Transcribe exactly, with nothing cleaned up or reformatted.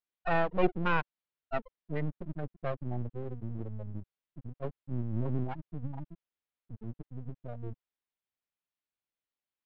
uh, mee te maken. Dat neem ik een beetje uit om aan de woorden die hier ook een nominatie maken.